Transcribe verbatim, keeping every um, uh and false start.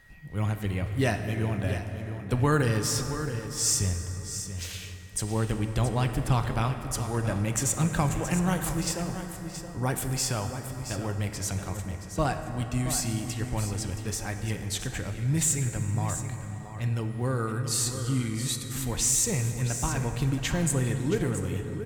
We don't have video. Yeah, maybe one day. Yeah, maybe one day. The word is, the word is sin. sin. It's a word that we don't like to talk about. It's a word that makes us uncomfortable, and rightfully so. Rightfully so. That word makes us uncomfortable. But we do see, to your point, Elizabeth, this idea in Scripture of missing the mark. And the words used for sin in the Bible can be translated literally